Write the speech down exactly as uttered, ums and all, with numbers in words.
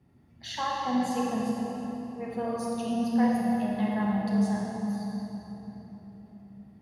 Shotgun sequencing reveals genes present in environmental samples.